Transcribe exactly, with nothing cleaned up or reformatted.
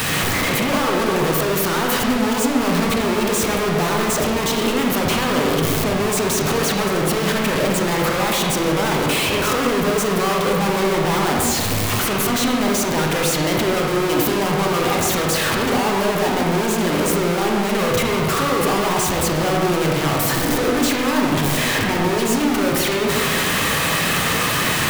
If you are one over thirty-five, magnesium will help you rediscover balance, energy, and vitality. Magnesium supports more than three hundred enzymatic reactions in your body, including those involved in hormonal balance. From functional medicine doctors to mental well-being and female hormone experts, we all know that magnesium is the one mineral to improve all aspects of well-being and health. But which one? Magnesium breakthrough